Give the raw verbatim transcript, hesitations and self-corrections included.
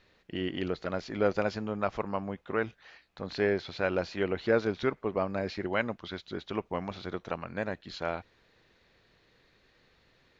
y, y lo están, haci- lo están haciendo de una forma muy cruel. Entonces, o sea, las ideologías del sur pues van a decir, bueno, pues esto, esto lo podemos hacer de otra manera, quizá.